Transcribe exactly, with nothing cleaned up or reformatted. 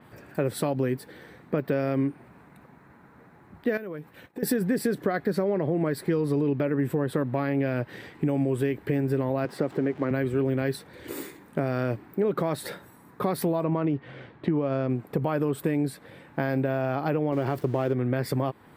out of saw blades. But um, yeah, anyway, this is this is practice. I want to hone my skills a little better before I start buying, uh, you know, mosaic pins and all that stuff to make my knives really nice. Uh, it'll cost cost a lot of money to um, to buy those things, and uh, I don't want to have to buy them and mess them up.